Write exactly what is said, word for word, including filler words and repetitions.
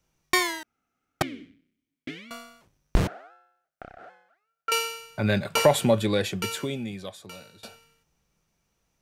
And then a cross modulation between these oscillators.